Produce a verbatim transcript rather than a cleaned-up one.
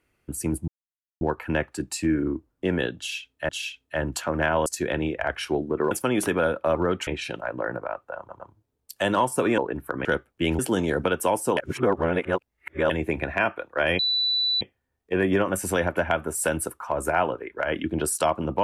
seems more connected to image and, and tonality to any actual literal. It's funny you say about a, a road train. I learn about them. And also, you know, information being linear, but it's also anything can happen, right? It, you don't necessarily have to have the sense of causality, right? You can just stop in the bar